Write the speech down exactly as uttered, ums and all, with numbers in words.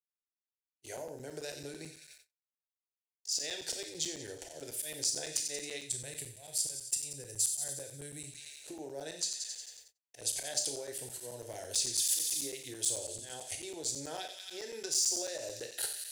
Y'all remember that movie? Sam Clayton Junior, a part of the famous nineteen eighty-eight Jamaican bobsled team that inspired that movie, Cool Runnings, has passed away from coronavirus. He was fifty-eight years old. Now, he was not in the sled that